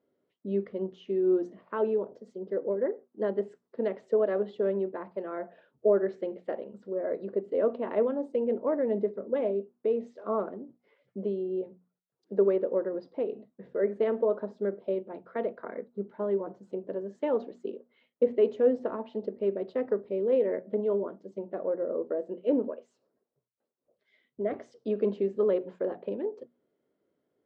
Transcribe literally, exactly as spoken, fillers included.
You can choose how you want to sync your order. Now this connects to what I was showing you back in our order sync settings, where you could say, okay, I want to sync an order in a different way based on the, the way the order was paid. If, for example, a customer paid by credit card, you probably want to sync that as a sales receipt. If they chose the option to pay by check or pay later, then you'll want to sync that order over as an invoice. Next, you can choose the label for that payment.